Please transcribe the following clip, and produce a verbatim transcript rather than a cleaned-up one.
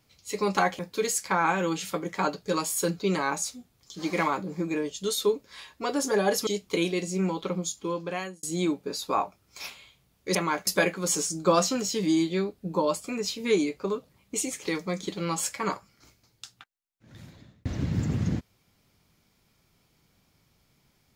Sem contar que a Turiscar, hoje fabricado pela Santo Inácio, aqui de Gramado, no Rio Grande do Sul, uma das melhores de trailers e motorhomes do Brasil, pessoal. Eu sou a Marco, espero que vocês gostem deste vídeo, gostem deste veículo e se inscrevam aqui no nosso canal.